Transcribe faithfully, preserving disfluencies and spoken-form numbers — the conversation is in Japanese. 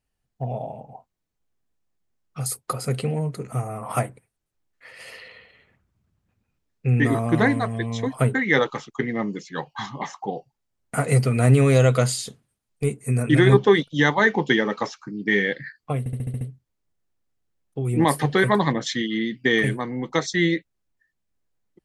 ああ、あ、そっか、先物と、ああ、はい。で、な、ウクライナってちょいちはい。ょいやらかす国なんですよ。あそこ。あ、えっと、何をやらかし、え、な、な、も、いろいろとやばいことやらかす国で、はい。と言いままあ、すと、えっと、例えばの話で、まあ、はい。昔、